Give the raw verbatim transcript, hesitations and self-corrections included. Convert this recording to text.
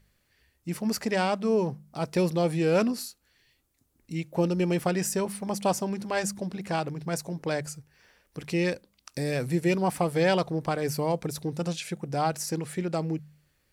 E fomos criados até os nove anos. E quando minha mãe faleceu, foi uma situação muito mais complicada, muito mais complexa. Porque é, viver numa favela como Paraisópolis, com tantas dificuldades, sendo filho da mulher,